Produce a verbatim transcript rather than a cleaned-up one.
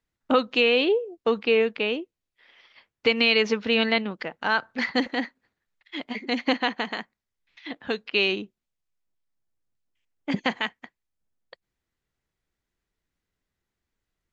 Ok, ok, ok. Tener ese frío en la nuca. Ah. Ok.